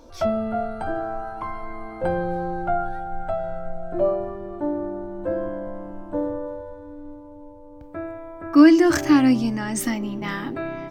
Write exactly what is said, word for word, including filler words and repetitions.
گل دخترای نازنینم،